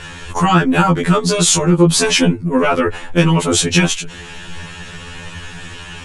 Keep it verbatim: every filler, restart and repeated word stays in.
Crime now becomes a sort of obsession, or rather, an auto-suggestion.